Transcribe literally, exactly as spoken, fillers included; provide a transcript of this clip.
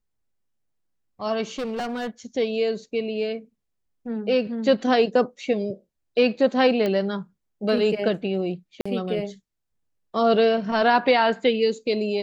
और शिमला मिर्च चाहिए उसके लिए। हम्म एक हम्म। चौथाई कप शिम एक चौथाई ले लेना, ठीक बारीक है कटी हुई शिमला ठीक है। मिर्च। और हरा प्याज चाहिए उसके लिए।